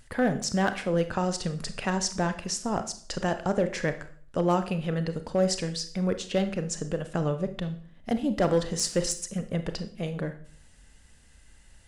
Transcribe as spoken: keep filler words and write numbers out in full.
Currents naturally caused him to cast back his thoughts to that other trick, the locking him into the cloisters, in which Jenkins had been a fellow victim, and he doubled his fists in impotent anger.